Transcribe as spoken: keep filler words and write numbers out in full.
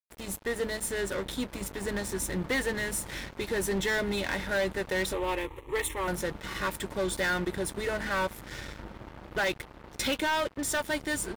these businesses or keep these businesses in business, because in Germany I heard that there's a lot of restaurants that have to close down because we don't have like takeout and stuff like this.